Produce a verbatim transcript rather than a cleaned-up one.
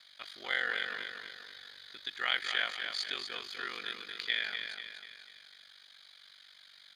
of wearing that the drive shaft can still go through and into the cab.